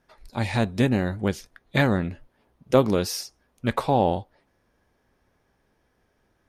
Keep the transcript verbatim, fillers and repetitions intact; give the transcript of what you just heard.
I had dinner with Aaron, Douglas, Nicole